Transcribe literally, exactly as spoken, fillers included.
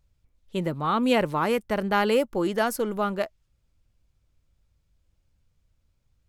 இந்த மாமியார் வாயத் திறந்தாலே பொய் தான் சொல்வாங்க.